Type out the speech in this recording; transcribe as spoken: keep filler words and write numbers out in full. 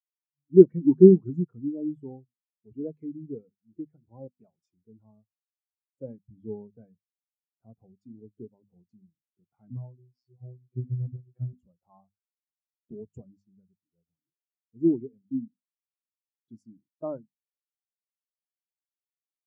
没有 K， 我跟可是可是应该是说，我觉得在 K D 的，你可以看他的表情，跟他在比如说在他投进或对方投进的 timeout 的时候，你可以看到你看得出来他多专心在这比赛上面。可是我觉得 M B 就是当然